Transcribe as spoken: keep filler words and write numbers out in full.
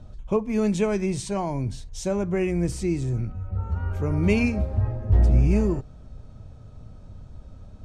Hope you enjoy these songs celebrating the season. From me to you.